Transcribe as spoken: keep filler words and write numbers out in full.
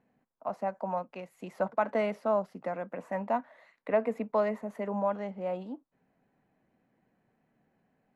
O sea, como que si sos parte de eso o si te representa, creo que sí podés hacer humor desde ahí.